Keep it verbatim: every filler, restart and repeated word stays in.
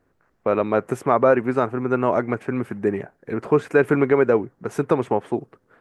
فلما تسمع بقى ريفيوز عن الفيلم ده ان هو اجمد فيلم في الدنيا، يعني بتخش تلاقي الفيلم جامد قوي بس انت مش مبسوط.